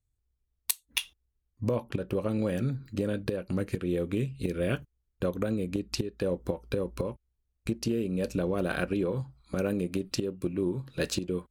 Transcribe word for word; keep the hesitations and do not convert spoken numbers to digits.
bok latuke angwen gin adek ma kiryeyogi i rek dok rangigi tye te opok te opok, gitye i nget lawala aryo ma rangigi tye bulu lacido.